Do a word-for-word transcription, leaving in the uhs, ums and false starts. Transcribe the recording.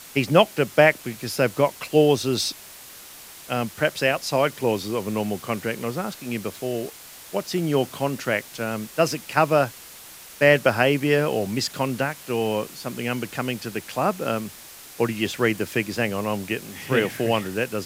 He's knocked it back because they've got clauses, um, perhaps outside clauses of a normal contract. And I was asking you before, what's in your contract? Um, does it cover bad behaviour or misconduct or something unbecoming to the club? Um, or do you just read the figures, hang on, I'm getting three or four hundred, that doesn't